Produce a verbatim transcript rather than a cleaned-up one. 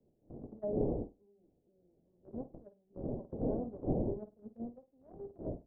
E aí, o Game of Thrones ia contando, o Game of Thrones não